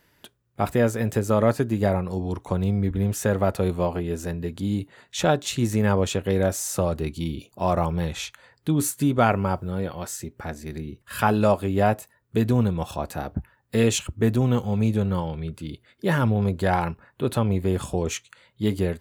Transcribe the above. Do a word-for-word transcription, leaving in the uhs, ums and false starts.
وقتی از انتظارات دیگران عبور کنیم می‌بینیم ثروت‌های واقعی زندگی شاید چیزی نباشه غیر از سادگی، آرامش، دوستی بر مبنای آسیب پذیری، خلاقیت بدون مخاطب، عشق بدون امید و ناامیدی، یه حموم گرم، دوتا میوه خشک، یه گرد